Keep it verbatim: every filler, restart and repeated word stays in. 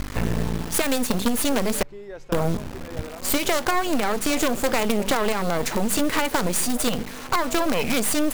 下面请听新闻的详细内容。随着高疫苗接种覆盖率照亮了重新开放的西境，澳洲每日新